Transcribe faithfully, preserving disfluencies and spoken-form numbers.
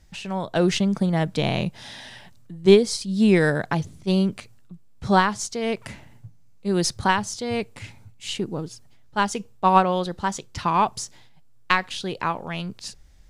National Ocean Cleanup Day. This year, I think plastic, it was plastic, shoot, what was it? Plastic bottles or plastic tops actually outranked